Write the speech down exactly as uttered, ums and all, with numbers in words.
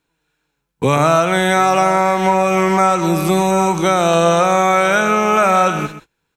وهل يعلم المرزوق إلا